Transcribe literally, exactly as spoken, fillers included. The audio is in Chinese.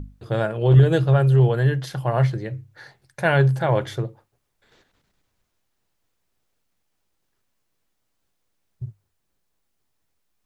盒饭，我觉得那盒饭就是我能吃好长时间，看上去太好吃了。